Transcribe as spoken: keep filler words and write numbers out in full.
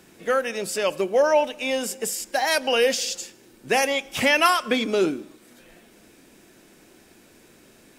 girded himself. The world is established that it cannot be moved.